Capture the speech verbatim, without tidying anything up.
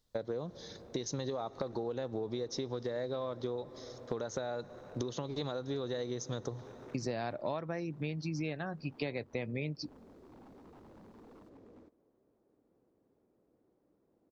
कर रहे हो तो इसमें जो आपका गोल है वो भी अचीव हो जाएगा और जो थोड़ा सा दूसरों की मदद भी हो जाएगी इसमें तो चीज़ है यार। और भाई मेन चीज़ ये है ना कि क्या कहते हैं मेन